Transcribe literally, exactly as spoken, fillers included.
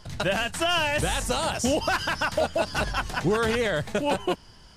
That's us. That's us. Wow. We're here.